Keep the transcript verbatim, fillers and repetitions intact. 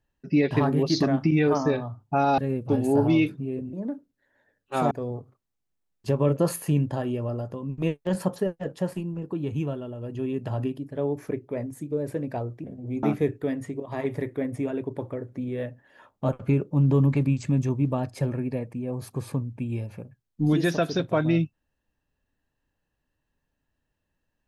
है, फिर धागे वो की तरह। सुनती है उसे। हाँ। हाँ। अरे तो भाई वो भी साहब, एक। ये नहीं है ना। हाँ। तो जबरदस्त सीन था ये वाला। तो मेरा सबसे अच्छा सीन मेरे को यही वाला लगा, जो ये धागे की तरह वो फ्रिक्वेंसी को ऐसे निकालती है, विधि हाँ। फ्रिक्वेंसी को, हाई फ्रिक्वेंसी वाले को पकड़ती है, और फिर उन दोनों के बीच में जो भी बात चल रही रहती है उसको सुनती है फिर। ये मुझे सबसे सबसे फनी खतरनाक।